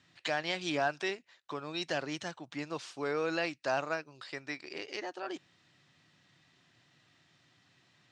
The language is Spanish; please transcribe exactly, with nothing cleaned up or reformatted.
Caña gigante con un guitarrista escupiendo fuego en la guitarra con gente que e- era otra.